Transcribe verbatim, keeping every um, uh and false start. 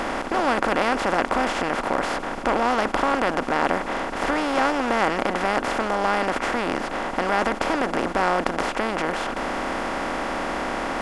No one could answer that question, of course, but while they pondered the matter, three young men advanced from the line of trees and rather timidly bowed to the strangers.